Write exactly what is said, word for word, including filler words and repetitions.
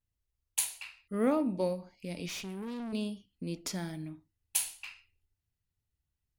Robo ya ishirini ni tano.